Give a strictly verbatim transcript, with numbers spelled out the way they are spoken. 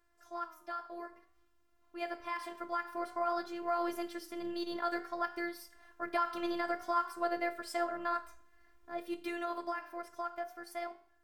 Clocks dot org. We have a passion for Black Forest horology. We're always interested in meeting other collectors or documenting other clocks, whether they're for sale or not. Uh, if you do know of a Black Forest clock that's for sale,